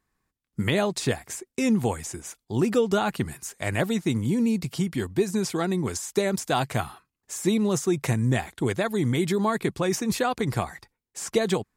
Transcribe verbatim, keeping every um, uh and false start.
Mail checks, invoices, legal documents, and everything you need to keep your business running with Stamps dot com. Seamlessly connect with every major marketplace and shopping cart. Schedule